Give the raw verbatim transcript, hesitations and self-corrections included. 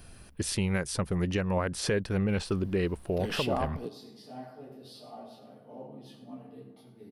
It seemed that something the general had said to the minister the day before troubled him. The shop is exactly the size I always wanted it to be.